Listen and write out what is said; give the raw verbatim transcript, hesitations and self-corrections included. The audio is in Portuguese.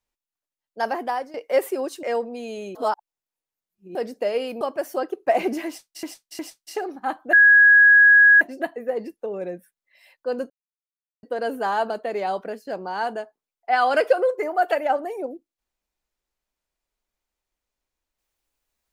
Na verdade, esse último eu me editei, sou a pessoa que perde as chamadas das editoras. Quando as editoras abrem material para chamada, é a hora que eu não tenho material nenhum.